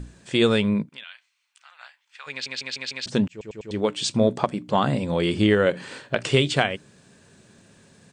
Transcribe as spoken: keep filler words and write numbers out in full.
feeling, you know, I don't know, feeling a, you watch a small puppy playing or you hear a, a keychain.